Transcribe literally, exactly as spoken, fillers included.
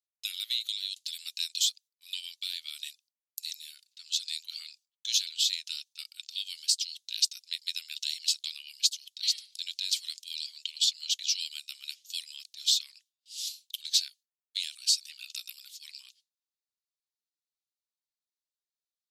tällä viikolla juttelin, mä teen tuossa Novan päivää, niin, niin tämmöisen niin kuin ihan kyselyn siitä, että, että avoimesta suhteesta, että mit, mitä mieltä ihmiset on avoimesta suhteesta. Mm. Ja nyt ensi vuoden puolella on tulossa myöskin Suomeen tämmöinen formaatti, jossa on, oliko se Vieraissa nimeltä tämmöinen formaatti?